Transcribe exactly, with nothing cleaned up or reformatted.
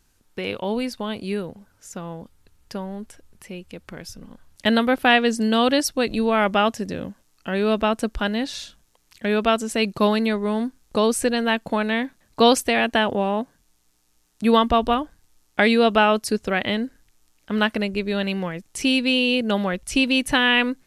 they always want you. So don't take it personal. And number five is notice what you are about to do. Are you about to punish? Are you about to say, go in your room? Go sit in that corner? Go stare at that wall? You want bao bao? Are you about to threaten? I'm not going to give you any more T V, no more T V time.